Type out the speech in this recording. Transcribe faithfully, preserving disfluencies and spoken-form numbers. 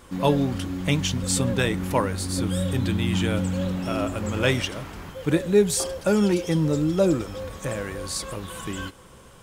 old ancient Sundaic forests of Indonesia uh, and Malaysia, but it lives only in the lowland areas of the